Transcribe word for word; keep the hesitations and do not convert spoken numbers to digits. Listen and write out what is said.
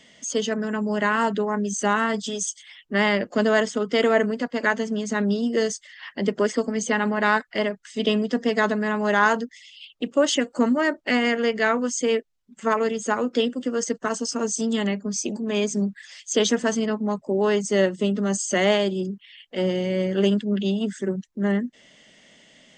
seja meu namorado ou amizades, né? Quando eu era solteira, eu era muito apegada às minhas amigas. Aí depois que eu comecei a namorar, era, virei muito apegada ao meu namorado. E, poxa, como é, é legal você valorizar o tempo que você passa sozinha, né? Consigo mesmo. Seja fazendo alguma coisa, vendo uma série, é, lendo um livro, né?